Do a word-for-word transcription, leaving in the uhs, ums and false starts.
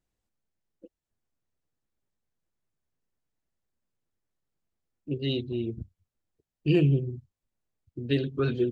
जी जी। बिल्कुल बिल्कुल।